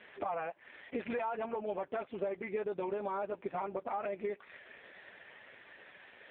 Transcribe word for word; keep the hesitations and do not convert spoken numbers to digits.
आ रहा है। इसलिए आज हम लोग मोहभट्टा सोसाइटी के दौरे में आए, सब किसान बता रहे हैं कि